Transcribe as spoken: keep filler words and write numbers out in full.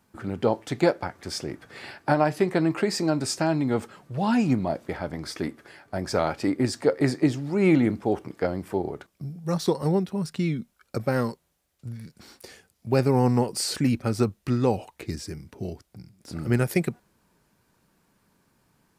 you can adopt to get back to sleep. And I think an increasing understanding of why you might be having sleep anxiety is, is, is really important going forward. Russell, I want to ask you about whether or not sleep as a block is important. Mm. I mean, I think